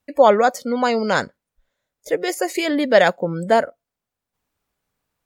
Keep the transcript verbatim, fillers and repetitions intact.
Tipul a luat numai un an. Trebuie să fie liber acum, dar...